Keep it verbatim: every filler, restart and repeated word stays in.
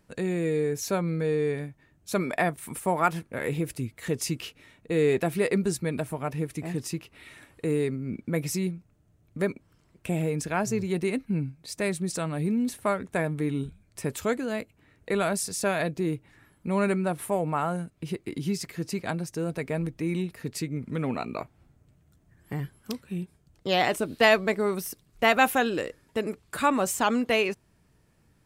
øh, som, øh, som er, får ret heftig kritik. Øh, der er flere embedsmænd, der får ret heftig ja. kritik. Øh, man kan sige, hvem kan have interesse i det? Ja, det er enten statsministeren og hendes folk, der vil tage trykket af, eller også så er det nogle af dem, der får meget hissig kritik andre steder, der gerne vil dele kritikken med nogle andre. Ja, okay. Ja, altså, der, man kan jo, der er i hvert fald, den kommer samme dag.